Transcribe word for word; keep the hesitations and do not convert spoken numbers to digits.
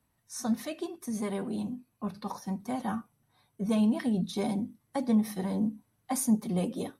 Ṣṣenf-agi n tezrawin ur ṭṭuqqtent ara, d ayen i ɣ-yeǧǧan ad d-nefren asentel-agi.